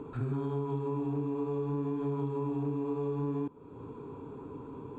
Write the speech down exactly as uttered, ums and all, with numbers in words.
Who